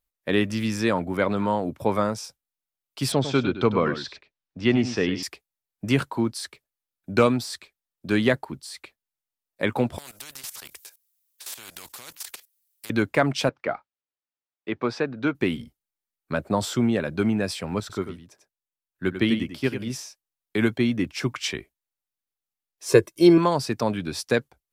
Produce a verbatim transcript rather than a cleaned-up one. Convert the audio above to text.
Elle est divisée en gouvernements ou provinces, qui sont ceux de Tobolsk, d'Ienisseïsk, d'Irkoutsk, d'Omsk, de Yakoutsk. Elle comprend deux districts, ceux d'Okhotsk et de Kamtchatka, et possède deux pays, maintenant soumis à la domination moscovite, le pays des Kirghizes et le pays des Tchouktchés. Cette immense étendue de steppe